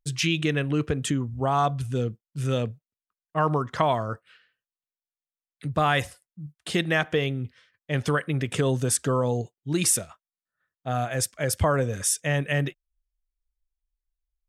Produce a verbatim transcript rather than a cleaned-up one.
Jigen and Lupin to rob the the armored car by th- kidnapping and threatening to kill this girl Lisa uh, as as part of this, and and